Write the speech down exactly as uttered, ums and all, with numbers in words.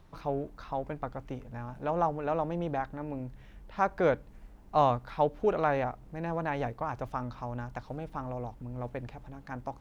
เขาเขาเป็นปกติแล้วแล้วเราแล้วเราไม่มีแบ็คนะมึงถ้าเกิดเออเขาพูดอะไรอ่ะไม่แน่ว่านายใหญ่ก็อาจจะฟังเขานะแต่เขาไม่ฟังเราหรอกมึงเราเป็นแค่พนักงานตอก